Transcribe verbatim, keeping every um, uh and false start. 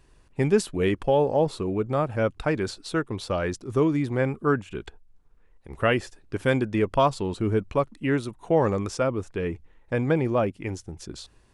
In this way Paul also would not have Titus circumcised, though these men urged it. And Christ defended the apostles who had plucked ears of corn on the Sabbath day, and many like instances.